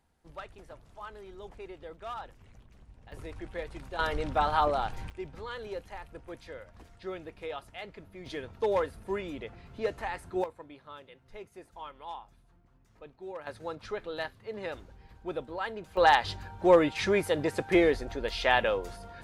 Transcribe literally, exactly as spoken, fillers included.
The Vikings have finally located their god. As they prepare to dine in Valhalla, they blindly attack the Butcher. During the chaos and confusion, Thor is freed. He attacks Gorr from behind and takes his arm off. But Gorr has one trick left in him. With a blinding flash, Gorr retreats and disappears into the shadows.